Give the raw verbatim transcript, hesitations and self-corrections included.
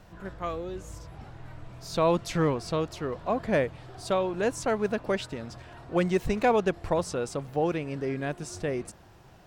proposed. So true, so true. Okay, so let's start with the questions. When you think about the process of voting in the United States,